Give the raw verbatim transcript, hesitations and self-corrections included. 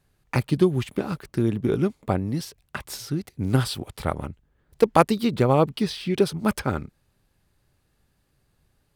اکہ دۄہ وچھ مےٚ اکھ طٲلب علم پننس اتھٕ سۭتۍ نس وۄتھراوان تہٕ پتہٕ یہ جواب کس شیٹس متھان۔